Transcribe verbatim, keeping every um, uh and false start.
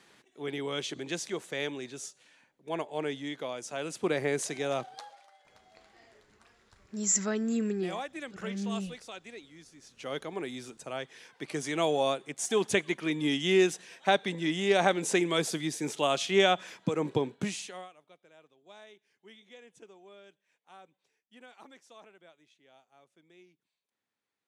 when you worship, and just your family. Just want to honor you guys. Hey, let's put our hands together. Не звони мне. Now, I didn't preach last week, so I didn't use this joke. I'm going to use it today because you know what? It's still technically New Year's. Happy New Year. I haven't seen most of you since last year. But um, boom, bish. All right, I've got that out of the way. We can get into the word. Um, you know, I'm excited about this year. Uh, for me,